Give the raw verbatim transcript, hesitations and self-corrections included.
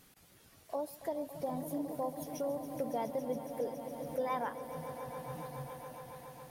Oscar is dancing foxtrot together with Clara.